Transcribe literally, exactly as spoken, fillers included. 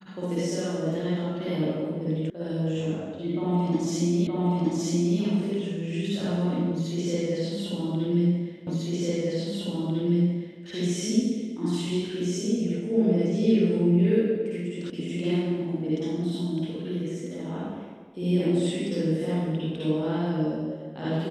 Professeur, heu, derrière un P alors que pas du tout. Heu, je j'ai pas envie d'enseigner pas envie d'enseigner, en fait, je veux juste avoir une spécialisation sur un domaine une spécialisation sur un domaine précis, un sujet précis. Du coup, on m'a dit: «Il vaut mieux que tu que tu gagnes en compétences en entreprise et cetera et ensuite, heu, faire le doctorat, heu, à la